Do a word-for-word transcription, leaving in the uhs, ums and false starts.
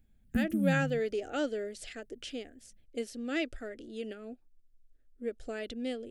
I'd rather the others had the chance. It's my party, you know," replied Millie.